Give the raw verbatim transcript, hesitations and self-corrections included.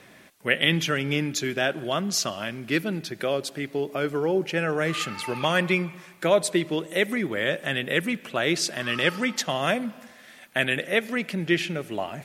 We're entering into that one sign given to God's people over all generations, reminding God's people everywhere and in every place and in every time and in every condition of life